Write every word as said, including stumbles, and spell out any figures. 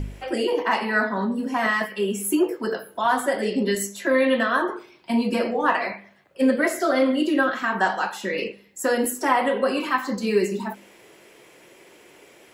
At your home, you have a sink with a faucet that you can just turn a knob and you get water. In the Bristol Inn, we do not have that luxury. So instead, what you'd have to do is you'd have